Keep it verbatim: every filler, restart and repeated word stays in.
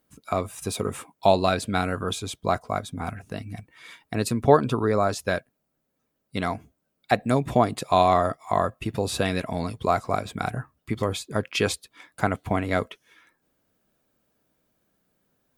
of the sort of all lives matter versus Black Lives Matter thing. And and it's important to realize that, you know, at no point are are people saying that only Black Lives Matter. People are are just kind of pointing out